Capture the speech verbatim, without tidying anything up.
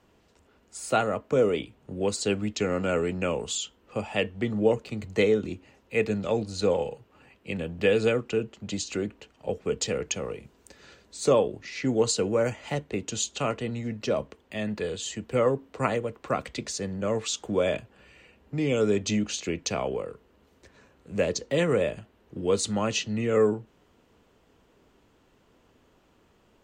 Sarah Perry was a veterinary nurse who had been working daily at an old zoo in a deserted district of the territory. So she was very happy to start a new job and a superb private practice in North Square, near the Duke Street Tower. That area was much nearer